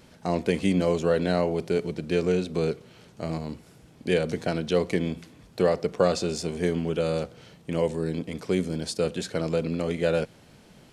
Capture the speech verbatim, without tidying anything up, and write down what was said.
I don't think he knows right now what the what the deal is, but um, yeah, I've been kind of joking throughout the process of him with uh, you know, over in, in Cleveland and stuff, just kind of let him know he gotta